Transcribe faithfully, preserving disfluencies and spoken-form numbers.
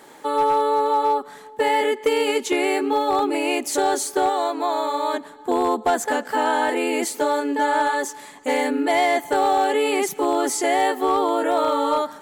Περτίτσι μου μητσοστόμων που πας κακάριστοντας εμεθωρείς που σε βουρώ.